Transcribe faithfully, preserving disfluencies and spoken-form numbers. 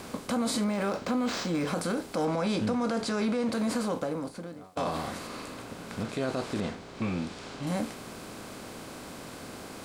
楽しめる楽しいはずと思い、うん、友達をイベントに誘ったりもするでしょ。ああ抜け当たってるやん、うんね、